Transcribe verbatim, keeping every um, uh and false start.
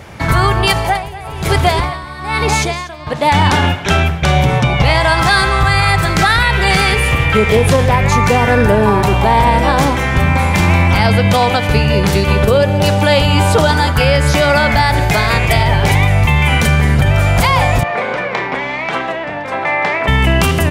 Food in your face without any shadow of a doubt. You better learn where the line is. It is a lot you gotta learn about. How's it gonna feel to be put in your place? Well, I guess you're about to find out.